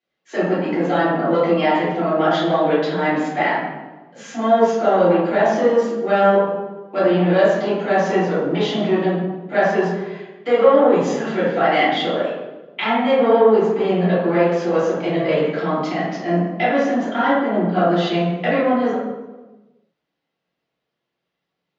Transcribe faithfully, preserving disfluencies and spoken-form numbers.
simply because I'm looking at it from a much longer time span. Small scholarly presses, well, whether university presses or mission-driven presses, they've always suffered financially. And they've always been a great source of innovative content. And ever since I've been in publishing, everyone has